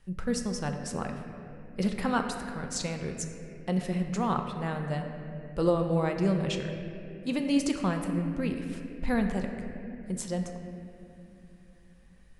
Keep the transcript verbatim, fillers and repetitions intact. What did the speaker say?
and personal side of his life. It had come up to the current standards, and if it had dropped now and then, below a more ideal measure, even these declines had been brief, parenthetic, incidental.